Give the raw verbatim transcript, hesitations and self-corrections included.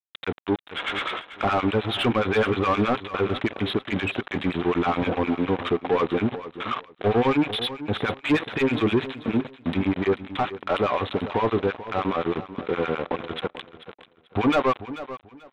Ähm, das ist schon mal sehr besonders, also es gibt nicht so viele Stücke, die so lang und nur für Chor sind. Und es gab vierzehn Solisten, die wir fast alle aus dem Chor besetzt haben, also äh, und das hat wunderbar, wunderbar, wunderbar.